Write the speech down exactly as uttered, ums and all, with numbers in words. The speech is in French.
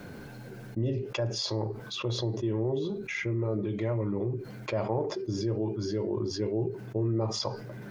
mille quatre cent soixante et onze chemin de Garlon, quarante, zéro zéro zéro, Mont-de-Marsan